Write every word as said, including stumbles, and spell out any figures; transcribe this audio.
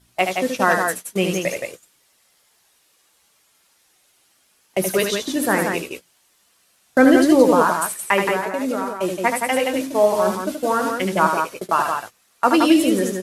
Extra Charts namespace. I switch to Design View. From the toolbox, I drag and drop a text edit control onto the form and dock it to the bottom. I'll be using this